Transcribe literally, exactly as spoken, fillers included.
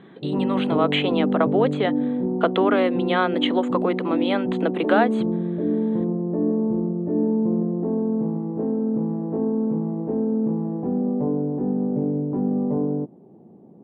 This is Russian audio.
и ненужного общения по работе, которое меня начало в какой-то момент напрягать.